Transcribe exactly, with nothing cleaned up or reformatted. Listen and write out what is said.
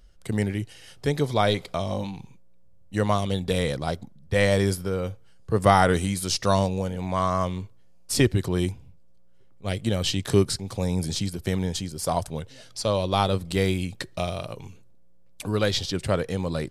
community. Think of like um, your mom and dad. Like dad is the provider. He's the strong one. And mom typically, like, you know, she cooks and cleans and she's the feminine, she's the soft one. So a lot of gay um, relationships try to emulate